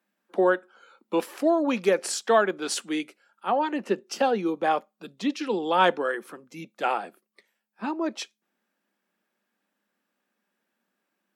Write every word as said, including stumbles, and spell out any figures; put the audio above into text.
report. Before we get started this week, I wanted to tell you about the digital library from Deep Dive. How much